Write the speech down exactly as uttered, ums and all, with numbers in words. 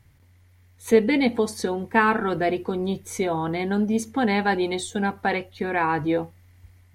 Sebbene fosse un carro da ricognizione non disponeva di nessun apparecchio radio.